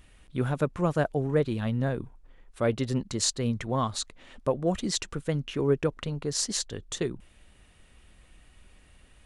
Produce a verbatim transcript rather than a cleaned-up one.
You have a brother already, I know, for I didn't disdain to ask, but what is to prevent your adopting a sister too?"